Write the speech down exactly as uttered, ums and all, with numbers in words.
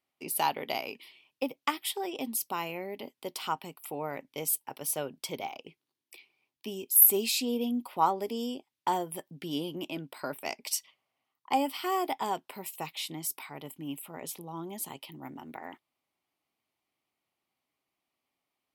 Saturday. It actually inspired the topic for this episode today. The satiating quality of being imperfect. I have had a perfectionist part of me for as long as I can remember.